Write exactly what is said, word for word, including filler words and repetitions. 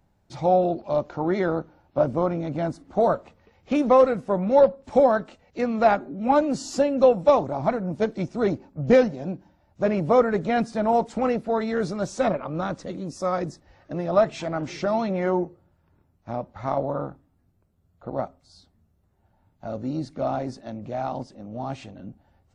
his whole uh, career by voting against pork. He voted for more pork in that one single vote, one hundred fifty-three billion, than he voted against in all twenty-four years in the Senate. I'm not taking sides in the election. I'm showing you how power corrupts, how these guys and gals in Washington